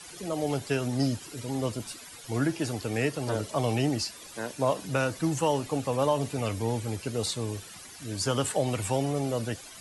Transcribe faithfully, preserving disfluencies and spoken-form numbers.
Ik vind dat momenteel niet, omdat het moeilijk is om te meten, omdat ja. het anoniem is. Ja. Maar bij toeval komt dat wel af en toe naar boven. Ik heb dat zo zelf ondervonden, dat ik